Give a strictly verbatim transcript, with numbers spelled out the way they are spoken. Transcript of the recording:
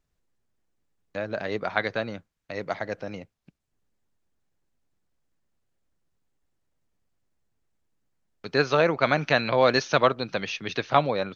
لا لا، هيبقى حاجة تانية. هيبقى حاجة تانية. كنت لسه صغير، وكمان كان هو لسه برضو انت مش مش تفهمه يعني.